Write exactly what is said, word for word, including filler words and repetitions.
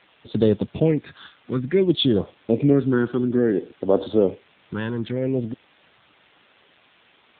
today at the point. What's good with you? Nothing much, man. Feeling great. How about yourself? Man, enjoying this.